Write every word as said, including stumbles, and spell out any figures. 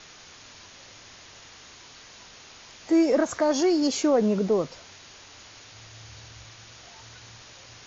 Ты расскажи еще анекдот.